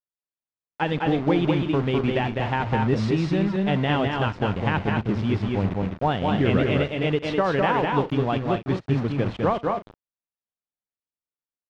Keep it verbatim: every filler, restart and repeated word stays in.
I think we're waiting for maybe that to happen this season, and now it's not going to happen because he isn't going to play. And, and, and, and it started out looking like, look, this team was going to struggle.